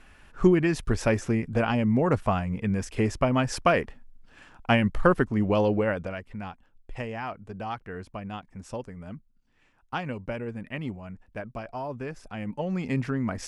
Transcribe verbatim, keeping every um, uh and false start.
who it is precisely that I am mortifying in this case by my spite. I am perfectly well aware that I cannot pay out the doctors by not consulting them. I know better than anyone that by all this I am only injuring myself